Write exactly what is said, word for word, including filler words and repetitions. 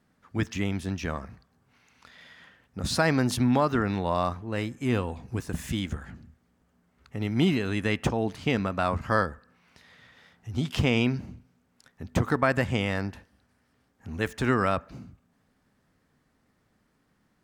with James and John. Now Simon's mother-in-law lay ill with a fever, and immediately they told him about her. And he came and took her by the hand and lifted her up.